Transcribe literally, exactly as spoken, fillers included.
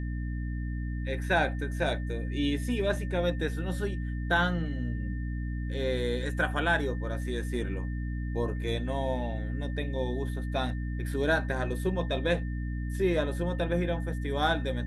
Exacto, exacto. Y sí, básicamente eso. No soy tan eh, estrafalario, por así decirlo, porque no, no tengo gustos tan exuberantes. A lo sumo, tal vez, sí, a lo sumo, tal vez ir a un festival de